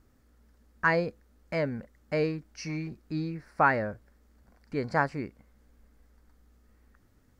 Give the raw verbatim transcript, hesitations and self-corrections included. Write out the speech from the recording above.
I M A G E Fire， 点下去。